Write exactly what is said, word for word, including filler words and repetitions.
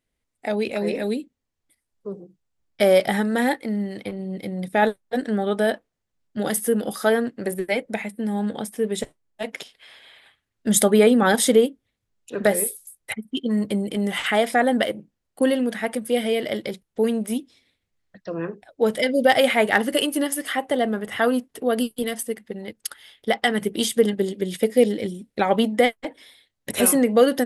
قوي قوي ايوه. قوي. مهم. آه، اهمها ان ان ان فعلا الموضوع ده مؤثر مؤخرا، بالذات بحس ان هو مؤثر بشكل مش طبيعي، معرفش ليه. اوكي. بس تحسي ان ان ان الحياه فعلا بقت كل المتحكم فيها هي البوينت دي. تمام. وتقابل بقى اي حاجه، على فكره انت نفسك حتى لما بتحاولي تواجهي نفسك بان لا ما تبقيش بال... بال... بالفكر ال- ال- العبيط ده، بتحسي اه. انك برضه